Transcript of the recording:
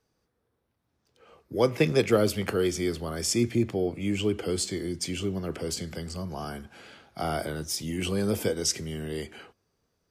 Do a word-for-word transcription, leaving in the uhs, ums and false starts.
One thing that drives me crazy is when I see people usually posting, it's usually when they're posting things online, uh, and it's usually in the fitness community,